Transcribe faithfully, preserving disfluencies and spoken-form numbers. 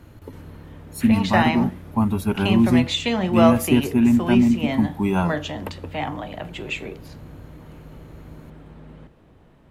Sin embargo, cuando se reduce, debe hacerse lentamente y con cuidado.